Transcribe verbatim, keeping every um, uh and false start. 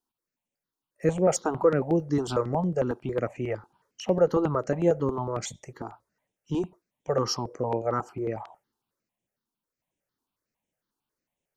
És bastant conegut dins el món de l'epigrafia, sobretot en matèria d'onomàstica i prosopografia.